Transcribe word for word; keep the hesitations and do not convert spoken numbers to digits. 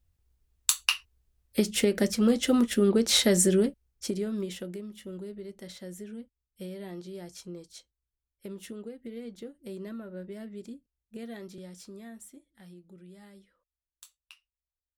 Ekicweka kimwe ky'omucungwa ekishazirwe kiri omu maisho g'emicungwa ebiri etashazirwe ey'erangi ya kinekye. Emicungwa ebiri egyo eine amababi abiri g'erangi ya kinyaatsi ahaiguru yaayo.